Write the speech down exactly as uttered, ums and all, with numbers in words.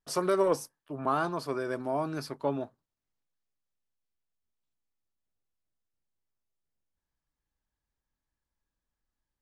¿Son dedos humanos o de demonios o cómo?